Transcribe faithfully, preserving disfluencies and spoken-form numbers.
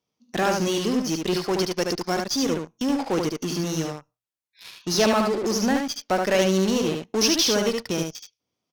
Разные люди приходят в эту квартиру и уходят из нее. Я могу узнать, по крайней мере, уже человек пять.